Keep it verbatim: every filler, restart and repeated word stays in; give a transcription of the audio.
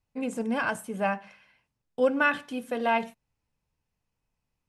Irgendwie so, ne, aus dieser Ohnmacht, die vielleicht